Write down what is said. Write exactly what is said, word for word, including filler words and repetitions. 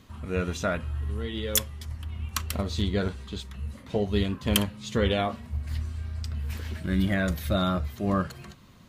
The other side. The radio. Obviously, you got to just pull the antenna straight out. And then you have uh, four